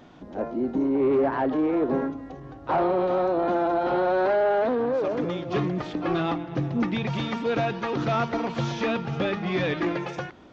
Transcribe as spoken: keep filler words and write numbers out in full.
أسيدي عليهم صبني جنسنا ندير كيف راد الخاطر في الشابة ديالي.